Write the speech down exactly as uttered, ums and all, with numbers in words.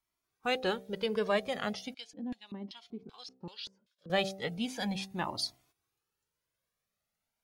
Heute, mit dem gewaltigen Anstieg des innergemeinschaftlichen Austauschs, reicht dies nicht mehr aus.